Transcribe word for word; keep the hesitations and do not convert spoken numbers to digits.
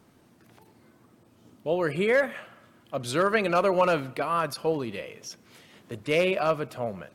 Well, we're here observing another one of God's holy days, the Day of Atonement.